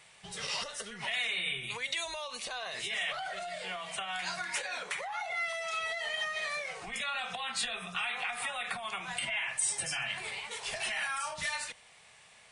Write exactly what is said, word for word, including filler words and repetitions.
Hey! We do them all the time. Yeah, we do this shit all the time. Number two! We got a bunch of, I, I feel like calling them cats tonight. Cats.